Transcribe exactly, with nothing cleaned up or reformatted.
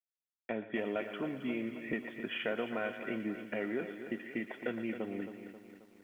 As the electron beam hits the shadow mask in these areas, it hits unevenly.